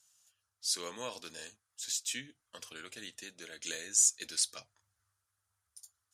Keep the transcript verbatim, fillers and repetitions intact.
Ce hameau ardennais se situe entre les localités de La Glaise et de Spa.